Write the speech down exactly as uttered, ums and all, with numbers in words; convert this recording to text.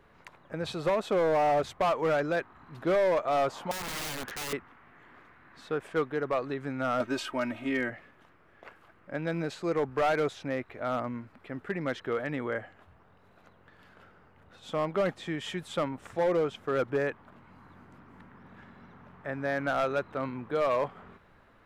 And this is also a spot where I let go a small larger crate, so I feel good about leaving uh, this one here. And then this little bridle snake um, can pretty much go anywhere. So I'm going to shoot some photos for a bit and then uh, let them go.